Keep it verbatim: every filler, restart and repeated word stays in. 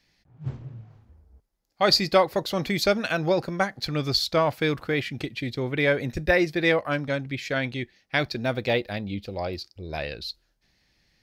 Hi, this is Dark Fox one two seven and welcome back to another Starfield Creation Kit tutorial video. In today's video, I'm going to be showing you how to navigate and utilize layers.